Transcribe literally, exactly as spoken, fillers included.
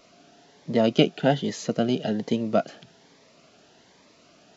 their gatecrash is certainly anything but